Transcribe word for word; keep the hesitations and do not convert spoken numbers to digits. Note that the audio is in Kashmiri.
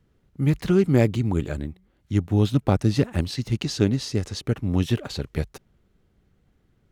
مےٚ ترٛٲوِ میگی مٔلۍ انٕنۍ، یہ بوزنہٕ پتہٕ ز امہ سۭتۍ ہیٚکہ سٲنس صحتس پیٹھ مضر اثر پیتھ۔